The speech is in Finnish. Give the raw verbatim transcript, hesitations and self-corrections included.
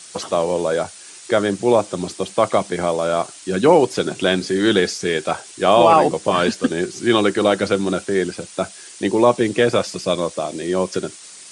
kakkostauolla ja kävin pulattamassa tuossa takapihalla ja, ja joutsenet lensi yli siitä ja aurinko wow. paistoi, niin siinä oli kyllä aika semmoinen fiilis, että niin kuin Lapin kesässä sanotaan, niin joutsenet